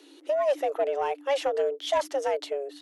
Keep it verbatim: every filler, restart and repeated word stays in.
If I think what he like, I shall do just as I choose.